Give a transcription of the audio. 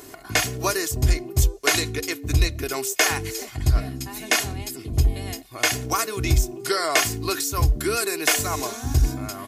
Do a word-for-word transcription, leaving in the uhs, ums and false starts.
What is paper to a nigga if the nigga don't stack? Why do these girls look so good in the summer?